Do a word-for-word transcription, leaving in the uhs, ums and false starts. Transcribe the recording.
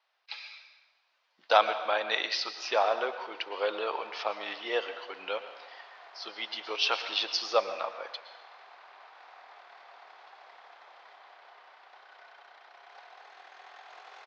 Damit meine ich soziale, kulturelle und familiäre Gründe sowie die wirtschaftliche Zusammenarbeit.